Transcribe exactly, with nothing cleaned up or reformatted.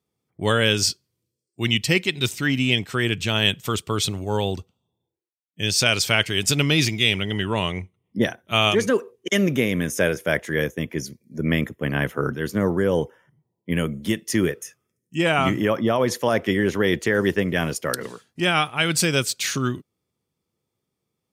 Whereas when you take it into three D and create a giant first-person world and it's satisfactory, it's an amazing game. Don't get me wrong. Yeah. Um, There's no end game in Satisfactory, I think, is the main complaint I've heard. There's no real, you know, get to it. Yeah. You, you, you always feel like you're just ready to tear everything down and start over. Yeah, I would say that's true.